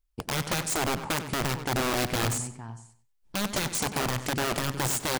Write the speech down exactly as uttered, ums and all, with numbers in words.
I taxi report conducted in Lagos. I taxi conducted in Delta State.